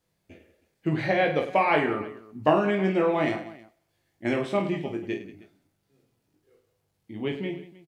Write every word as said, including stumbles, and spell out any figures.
who had the fire burning in their lamp, and there were some people that didn't. You with me?